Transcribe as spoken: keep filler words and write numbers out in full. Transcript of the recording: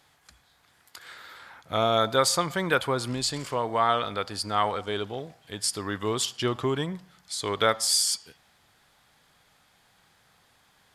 Uh, there's something that was missing for a while and that is now available. It's the reverse geocoding. So that's